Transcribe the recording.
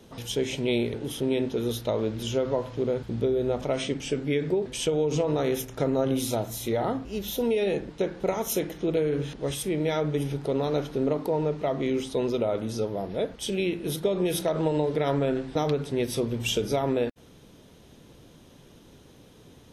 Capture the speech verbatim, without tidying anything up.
Wcześniej usunięte zostały drzewa, które były na trasie przebiegu. Przełożona jest kanalizacja i w sumie te prace, które właściwie miały być wykonane w tym roku, one prawie już są zrealizowane. Czyli zgodnie z harmonogramem nawet nieco wyprzedzamy.